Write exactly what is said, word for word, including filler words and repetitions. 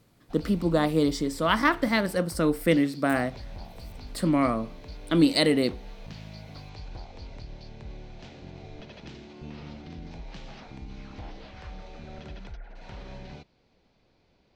the people got hit and shit. So I have to have this episode finished by tomorrow. I mean, edited.